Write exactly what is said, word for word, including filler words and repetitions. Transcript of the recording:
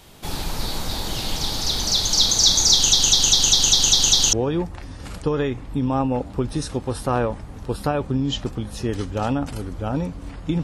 Torej imamo policijsko postajo, postajo konjeniške policije Ljubljana v Ljubljani in